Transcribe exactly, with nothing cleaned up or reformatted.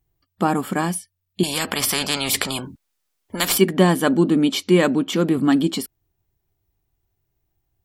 Пару фраз, и я присоединюсь к ним. Навсегда забуду мечты об учебе в магическом